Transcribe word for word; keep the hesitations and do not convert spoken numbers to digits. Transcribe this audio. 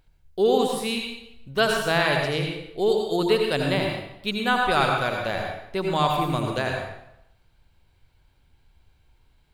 ओह् उस्सी दसदा ऐ जे ओह् ओह्दे कन्नै किन्ना प्यार करदा ऐ ते माफी मंगदा ऐ।